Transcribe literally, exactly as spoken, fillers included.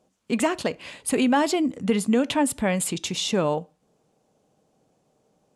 Exactly. So imagine there is no transparency to show